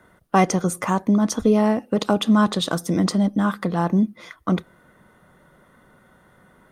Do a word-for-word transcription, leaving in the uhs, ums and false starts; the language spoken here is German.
Weiteres Kartenmaterial wird automatisch aus dem Internet nachgeladen und